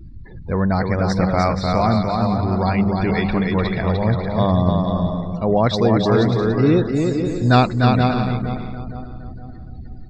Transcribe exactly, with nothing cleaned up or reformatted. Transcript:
that we're knocking that stuff out. So I'm, I'm grinding through A twenty-four's catalog. Um, I watched Lady Bird. It, it, not, not, not.